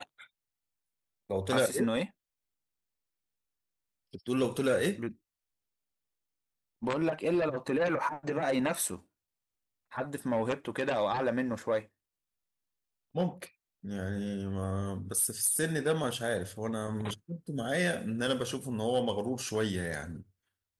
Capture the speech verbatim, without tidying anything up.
لو طلع حاسس انه ايه؟ ايه. بتقول لو طلع ايه؟ ب- بقول لك الا لو طلع له حد بقى ينافسه، حد في موهبته كده او اعلى منه شويه. ممكن. يعني ما بس في السن ده مش عارف، هو انا مش كنت معايا ان انا بشوف ان هو مغرور شوية يعني.